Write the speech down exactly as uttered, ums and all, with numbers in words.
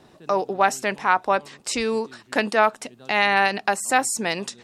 Western Papua to conduct an assessment